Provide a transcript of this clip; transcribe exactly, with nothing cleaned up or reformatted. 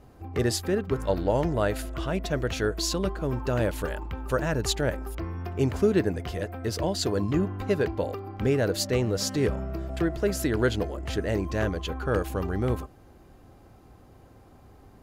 It is fitted with a long-life, high-temperature silicone diaphragm for added strength. Included in the kit is also a new pivot bolt made out of stainless steel to replace the original one should any damage occur from removal.